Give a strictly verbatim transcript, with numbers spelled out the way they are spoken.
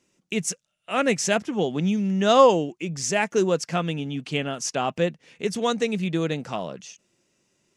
it's unacceptable when you know exactly what's coming and you cannot stop it. It's one thing if you do it in college.